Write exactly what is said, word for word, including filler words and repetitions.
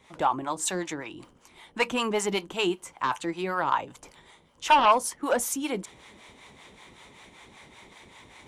abdominal surgery. The king visited Kate after he arrived. Charles, who acceded